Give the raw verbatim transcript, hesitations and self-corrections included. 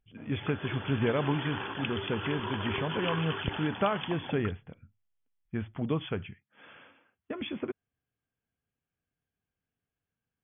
Jeszcze jesteś u fryzjera, bo już jest pół do trzeciej, jest do dziesiątej, a on mnie odczytuje, tak, jeszcze jestem. Jest pół do trzeciej. Ja myślę sobie,